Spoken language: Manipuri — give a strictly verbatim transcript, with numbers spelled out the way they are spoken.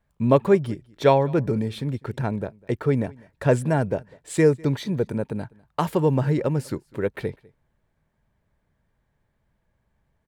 ꯃꯈꯣꯏꯒꯤ ꯆꯥꯎꯔꯕ ꯗꯣꯅꯦꯁꯟꯒꯤ ꯈꯨꯠꯊꯥꯡꯗ ꯑꯩꯈꯣꯏꯅ ꯈꯖꯅꯥꯗ ꯁꯦꯜ ꯇꯨꯡꯁꯤꯟꯕꯇ ꯅꯠꯇꯅ ꯑꯐꯕ ꯃꯍꯩ ꯑꯃꯁꯨ ꯄꯨꯔꯛꯈ꯭ꯔꯦ꯫